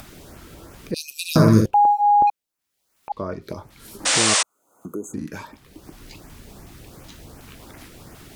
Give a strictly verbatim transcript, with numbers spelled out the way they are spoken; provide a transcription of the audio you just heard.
Kaita. Hyviä.